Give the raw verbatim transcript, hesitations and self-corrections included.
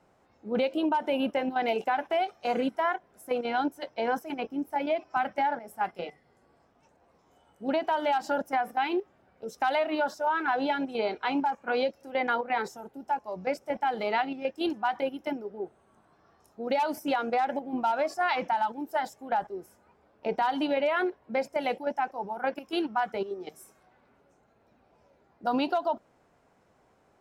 Gurekin bat egiten duen elkarte, herritar zein edozein ekintzaileek parte har dezake. Gure taldea sortzeaz gain, Euskal Herri osoan abian diren hainbat proiekturen aurrean sortutako beste talde eragileekin bat egiten dugu. Gure auzian behar dugun babesa eta laguntza eskuratuz, eta aldi berean beste lekuetako borrokekin bat eginez. Domikoko